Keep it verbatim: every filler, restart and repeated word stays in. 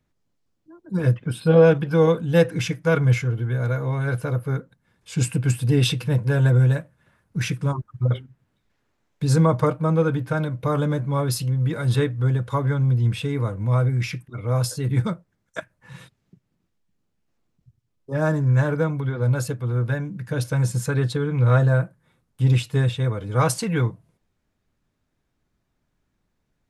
Evet, bu sıralar bir de o led ışıklar meşhurdu bir ara. O her tarafı süslü püslü değişik renklerle böyle ışıklandırdılar. Bizim apartmanda da bir tane parlament mavisi gibi bir acayip böyle pavyon mu diyeyim şey var. Mavi ışık var, rahatsız ediyor. Yani nereden buluyorlar, nasıl yapıyorlar? Ben birkaç tanesini sarıya çevirdim de hala girişte şey var. Rahatsız ediyor.